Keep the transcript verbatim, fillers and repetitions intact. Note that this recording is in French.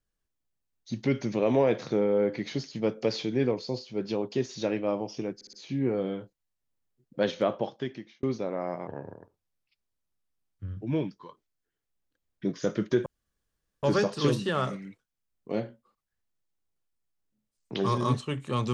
qui peut te vraiment être euh, quelque chose qui va te passionner dans le sens où tu vas te dire, OK, si j'arrive à avancer là-dessus, euh, bah, je vais apporter quelque chose à la, Mm. au monde, quoi. Donc ça peut peut-être En te fait, sortir aussi, un, du... Ouais, vas-y, un, un vas-y. truc, un